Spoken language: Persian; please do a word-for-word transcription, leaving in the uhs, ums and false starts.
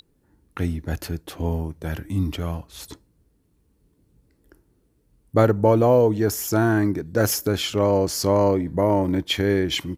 غیبت تو در اینجاست. بر بالای سنگ دستش را سایبان چشم